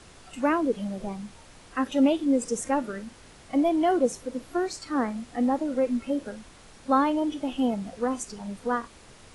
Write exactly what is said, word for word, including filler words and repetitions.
drowned him again, after making this discovery, and then noticed for the first time another written paper lying under the hand that rested on his lap.